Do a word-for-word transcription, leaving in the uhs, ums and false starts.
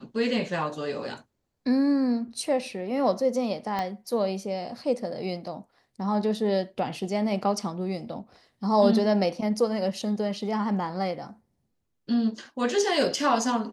不一定非要做有氧。嗯，确实，因为我最近也在做一些 H I I T 的运动，然后就是短时间内高强度运动，然后我觉得嗯每天做那个深蹲，实际上还蛮累的。嗯，我之前有跳像